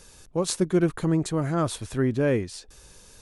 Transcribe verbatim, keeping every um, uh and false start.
What's the good of coming to a house for three days?